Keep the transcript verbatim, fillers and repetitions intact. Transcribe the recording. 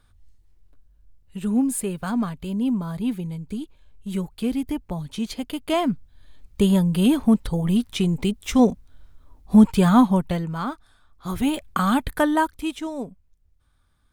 Room સેવા માટેની મારી વિનંતી યોગ્ય રીતે પહોંચી છે કે કેમ તે અંગે હું થોડી ચિંતિત છું. હું ત્યાં હોટલમાં હવે આઠ કલાકથી છું.